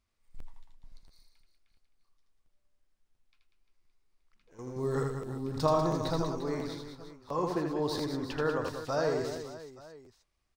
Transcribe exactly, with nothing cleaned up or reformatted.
And we're, we're talking in coming weeks. Hopefully we'll see the return of faith